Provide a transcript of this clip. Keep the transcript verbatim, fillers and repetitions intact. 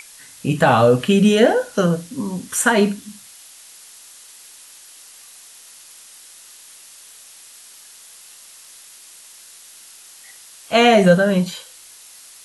e tal. Eu queria uh, sair. É, exatamente.